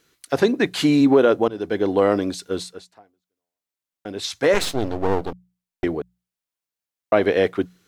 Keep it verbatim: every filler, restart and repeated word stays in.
I think the key with it, one of the bigger learnings as, as time, and especially in the world of with private equity,